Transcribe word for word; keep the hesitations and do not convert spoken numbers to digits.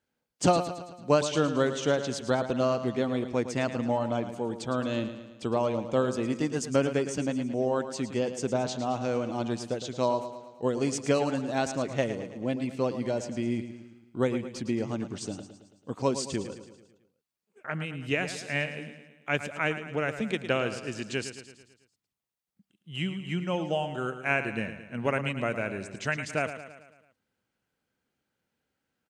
Tough Western road stretch is wrapping up. You're getting ready to play Tampa tomorrow night before returning to Raleigh on Thursday. Do you think this motivates him anymore to get Sebastian Aho and Andrei Svechnikov, or at least going and asking, like, hey, like, when do you feel like you guys can be ready to be one hundred percent or close to it? I mean, yes, and I, I, what I think it does is it just you you no longer add it in, and what I mean by that is the training staff